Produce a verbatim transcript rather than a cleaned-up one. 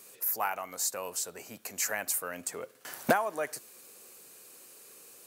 flat on the stove so the heat can transfer into it. Now I'd like to